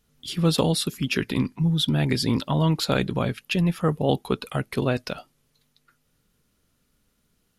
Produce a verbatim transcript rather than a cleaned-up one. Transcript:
He was also featured in "Moose" magazine alongside wife Jennifer Walcott Archuleta.